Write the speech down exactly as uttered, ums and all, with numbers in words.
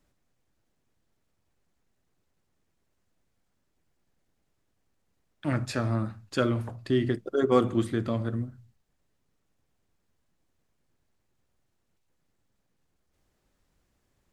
अच्छा हाँ, चलो ठीक है, चलो एक और पूछ लेता हूँ फिर मैं।